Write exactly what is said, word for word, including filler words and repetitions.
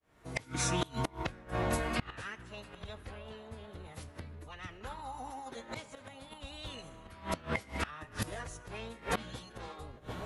I can't be your friend when I know that this is the end. I just can't be